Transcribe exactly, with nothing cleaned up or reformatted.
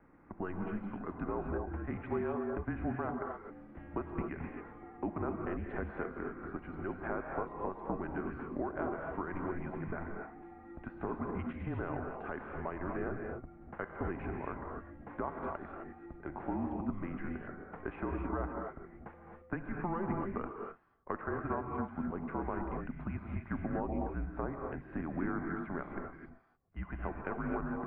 Languages for web development, page layout, and visual graphics. Let's begin. Open up any text editor, such as Notepad plus plus for Windows, or Atom for anyone using a Mac. To start with H T M L, type minor than, exclamation mark, doc type, and close with a major than, as shown in the graphic. Thank you for writing with us. Our transit officers would like to remind you to please keep your belongings in sight and stay aware of your surroundings. You can help everyone